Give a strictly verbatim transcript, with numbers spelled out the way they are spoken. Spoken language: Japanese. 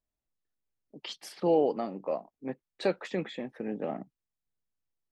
きつそう、なんか。めっちゃクシュンクシュンするじゃん。